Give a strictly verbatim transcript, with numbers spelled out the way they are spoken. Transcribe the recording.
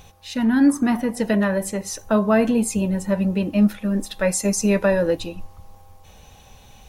Shannon's methods of analysis are widely seen as having been influenced by sociobiology.